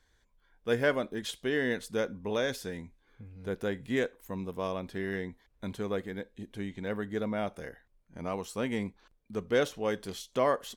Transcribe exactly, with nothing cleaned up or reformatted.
They haven't experienced that blessing mm-hmm. that they get from the volunteering until they can, until you can ever get them out there. And I was thinking the best way to start